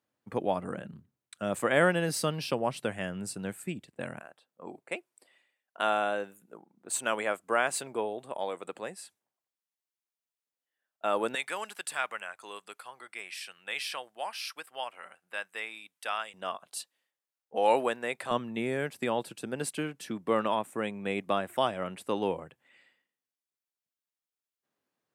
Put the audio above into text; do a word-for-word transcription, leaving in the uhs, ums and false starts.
Put water in. Uh, for Aaron and his sons shall wash their hands and their feet thereat. Okay. Uh, so now we have brass and gold all over the place. Uh, when they go into the tabernacle of the congregation, they shall wash with water, that they die not. Or when they come near to the altar to minister, to burn offering made by fire unto the Lord.